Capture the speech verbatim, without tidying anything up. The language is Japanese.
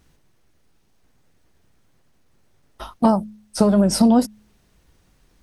あ、そう、でもその